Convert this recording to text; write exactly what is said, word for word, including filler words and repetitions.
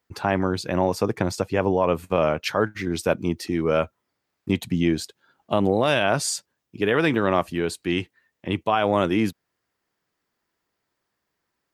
timers and all this other kind of stuff, you have a lot of uh, chargers that need to uh, need to be used. Unless you get everything to run off U S B and you buy one of these